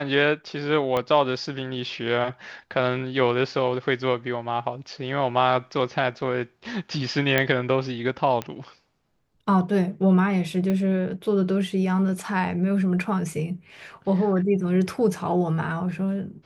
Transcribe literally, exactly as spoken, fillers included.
感觉其实我照着视频里学，可能有的时候会做得比我妈好吃，因为我妈做菜做了几十年，可能都是一个套路。哦，对，我妈也是，就是做的都是一样的菜，没有什么创新。我和我弟总是吐槽我妈，我说